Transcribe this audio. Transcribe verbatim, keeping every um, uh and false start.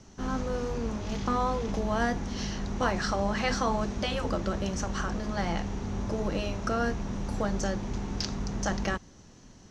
ถ้ามึงไม่ต้องกูว่าปล่อยเขาให้เขาได้อยู่กับตัวเองสักพักนึงแหละกูเองก็ควรจะจัดการ